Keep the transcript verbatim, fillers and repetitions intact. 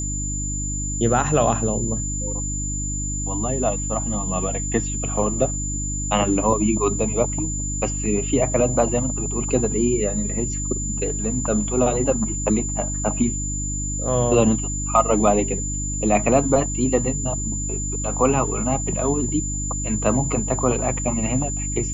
يبقى احلى واحلى والله. والله لا، الصراحة أنا ما بركزش في الحوار ده. أنا اللي هو بيجي قدامي باكله. بس في أكلات بقى زي ما أنت بتقول كده، الإيه يعني الهيلث فود اللي أنت بتقول عليه ده بيخليك خفيف، تقدر اه. إن أنت تتحرك بعد كده. الأكلات بقى التقيلة اللي إحنا بناكلها وقلناها في الأول دي، أنت ممكن تاكل الأكلة من هنا تحس